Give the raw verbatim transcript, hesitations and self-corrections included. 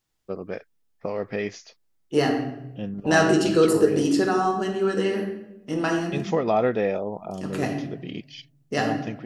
a little bit slower paced and Now, more did you go to the beach at beach-oriented. all when you were there in In Miami? Fort Lauderdale, um, we went to Okay. the beach. I don't Yeah. think